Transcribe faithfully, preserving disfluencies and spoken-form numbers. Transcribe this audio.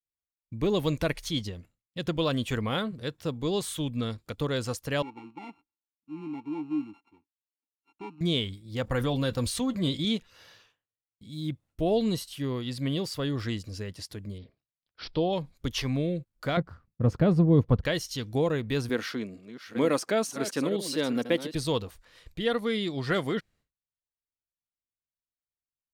было в Антарктиде. Это была не тюрьма, это было судно, которое застряло во льдах и не могло вылезти. сто дней я провел на этом судне и... и полностью изменил свою жизнь за эти сто дней. Что, почему, как... Рассказываю в подкасте «Горы без вершин». Мой рассказ растянулся на пять эпизодов. Первый уже вышел.